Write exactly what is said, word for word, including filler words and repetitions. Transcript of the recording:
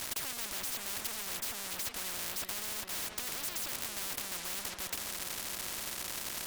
try my best to not give away too many spoilers, but there is a certain amount in the way that they're